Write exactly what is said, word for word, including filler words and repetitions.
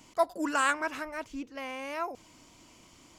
ก็กูล้างมาทั้งอาทิตย์แล้ว